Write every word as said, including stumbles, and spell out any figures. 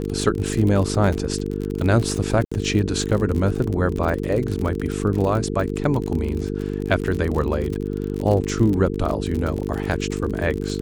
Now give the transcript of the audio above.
a certain female scientist, announced the fact that she had discovered a method whereby eggs might be fertilized by chemical means after they were laid. All true reptiles, you know, are hatched from eggs.